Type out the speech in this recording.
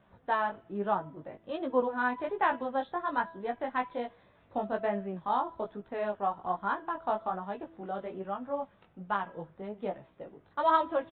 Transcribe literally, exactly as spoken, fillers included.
در ایران بوده. این گروه هکری در گذشته هم مسئولیت هک پمپ بنزین ها، خطوط راه آهن و کارخانه های فولاد ایران رو بر عهده گرفته بود. اما همونطور